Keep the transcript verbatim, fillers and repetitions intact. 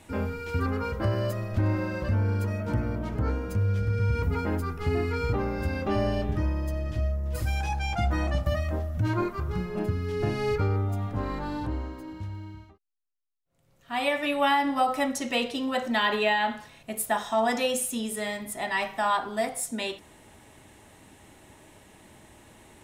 Hi everyone, welcome to Baking with Nadia. It's the holiday seasons and I thought let's make